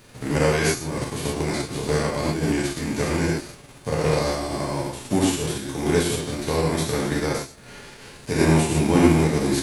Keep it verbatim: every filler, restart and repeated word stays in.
primera vez una persona que toca pandemias de internet para cursos y congresos en toda nuestra realidad. Tenemos un buen número de